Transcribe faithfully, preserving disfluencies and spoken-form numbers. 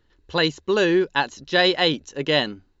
Place blue at J eight again.